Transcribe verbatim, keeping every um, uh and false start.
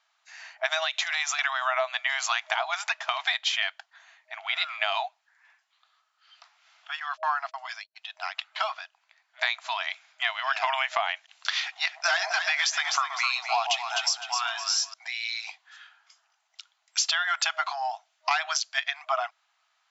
And then, like, two days later, we read on the news, like, that was the COVID ship, and we didn't know. But you were far enough away that you did not get COVID. Thankfully. Yeah, we were yeah. totally fine. Yeah, I think the biggest thing for me watching this was the stereotypical, I was bitten, but I'm